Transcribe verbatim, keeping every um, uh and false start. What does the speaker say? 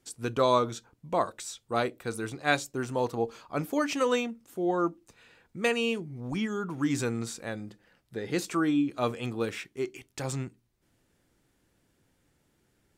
the dogs barks, right? Because there's an S, there's multiple. Unfortunately, for many weird reasons and the history of English, it, it doesn't